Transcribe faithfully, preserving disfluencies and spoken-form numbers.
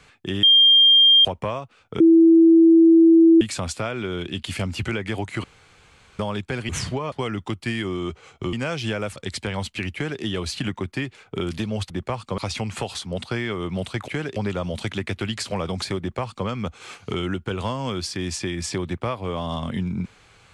et je ne crois pas euh, qui s'installe euh, et qui fait un petit peu la guerre au curé. Dans les pèlerinages, fois, fois le côté euh, pèlerinage, il y a la expérience spirituelle et il y a aussi le côté euh, démonstrer au départ comme démonstration de force, montrer, euh, montrer qu'on est là, montrer que les catholiques sont là. Donc c'est au départ quand même euh, le pèlerin, c'est, c'est, c'est au départ euh, un, une